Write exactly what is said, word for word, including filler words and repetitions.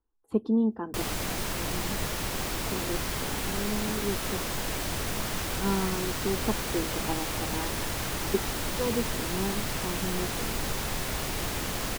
責任感とか、そうですよね。ああ、予定キャプテンとかだったら、必要ですよね。大変ですよね。